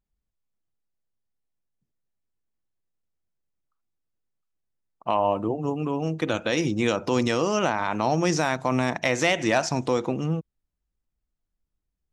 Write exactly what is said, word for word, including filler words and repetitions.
Ờ, đúng đúng đúng, cái đợt đấy hình như là tôi nhớ là nó mới ra con e dét gì á, xong tôi cũng